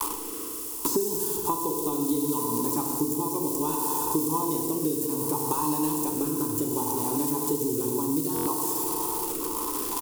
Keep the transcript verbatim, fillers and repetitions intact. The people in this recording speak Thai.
ซึ่งพอตกตอนเย็นหน่อยนะครับคุณพ่อก็บอกว่าคุณพ่อเนี่ยต้องเดินทางกลับบ้านแล้วนะกลับบ้านต่างจังหวัดแล้วนะครับจะอยู่หลายวันไม่ได้หรอก